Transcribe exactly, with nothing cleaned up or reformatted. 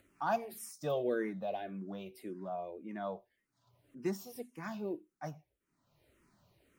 I'm still worried that I'm way too low. You know, this is a guy who I